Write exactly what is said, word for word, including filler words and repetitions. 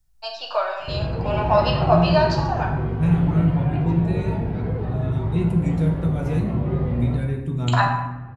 কি করো এমনি কোনো হবি হবি আছে তোমার? হ্যাঁ, আমার হবি বলতে আহ, এই তো গিটারটা বাজাই, গিটারে একটু গান। আ-